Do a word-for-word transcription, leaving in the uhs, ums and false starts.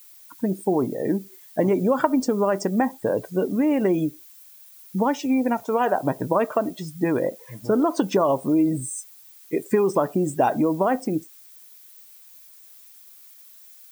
happening for you, and yet you're having to write a method that really, why should you even have to write that method? Why can't it just do it? Mm-hmm. So a lot of Java is, it feels like is that you're writing